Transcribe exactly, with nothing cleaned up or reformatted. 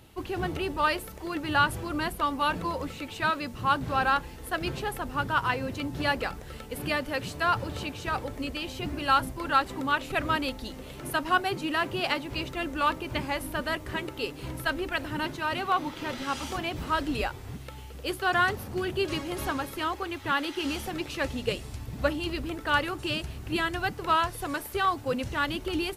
मुख्यमंत्री boys school Bilaspur में सोमवार को उच्च शिक्षा विभाग द्वारा समीक्षा सभा का आयोजन किया गया। इसकी अध्यक्षता उच्च शिक्षा उपनिदेशक बिलासपुर राजकुमार शर्मा ने की। सभा में जिला के एजुकेशनल ब्लॉक के तहत सदर खंड के सभी प्रधानाचार्य व मुख्याध्यापकों ने भाग लिया। इस दौरान स्कूल की विभिन्न समस्याओं को निपटाने के लिए समीक्षा की गई। वहीं विभिन्न कार्यों के क्रियान्वित व समस्याओं को निपटाने के लिए